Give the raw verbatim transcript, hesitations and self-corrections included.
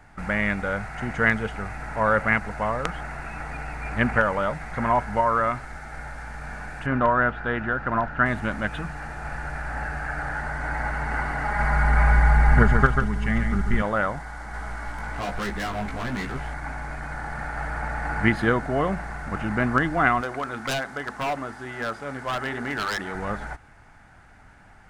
band uh, two transistor R F amplifiers in parallel, coming off of our uh, tuned R F stage here, coming off the transmit mixer. Here's our crystal we changed for the P L L. Top rate down on twenty meters. V C O coil, which has been rewound. It wasn't as bad, big a problem as the uh, seventy-five eighty meter radio was.